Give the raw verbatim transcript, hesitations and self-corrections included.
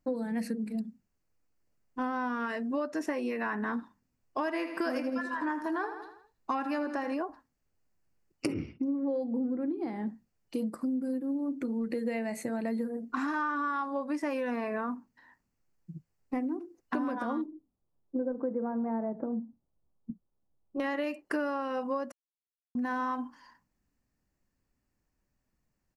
वो गाना सुन के। हाँ वो तो सही है गाना। और एक और एक वो और गाना था ना। और क्या बता रही हो? वो घुंघरू नहीं है कि घुंघरू टूट गए, वैसे वाला जो है हाँ हाँ वो भी सही रहेगा। है ना। तुम बताओ, हाँ अगर कोई दिमाग में आ रहा है तो। यार एक अ, वो था ना।